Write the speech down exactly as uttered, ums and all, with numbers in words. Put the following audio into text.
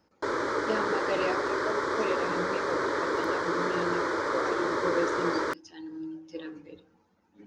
Yahamagariye Afurika gukorera hamwe bagafatanya mu myanya kuko ari bwo bazimurwa cyane mu iterambere.